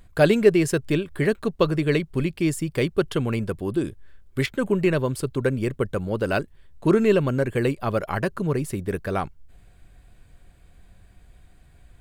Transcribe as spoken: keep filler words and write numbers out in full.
கலிங்க தேசத்தில் கிழக்குப் பகுதிகளைப் புலிகேசி கைப்பற்ற முனைந்தபோது, விஷ்ணுகுண்டின வம்சத்துடன் ஏற்பட்ட மோதலால் குறுநில மன்னர்களை அவர் அடக்குமுறை செய்திருக்கலாம்.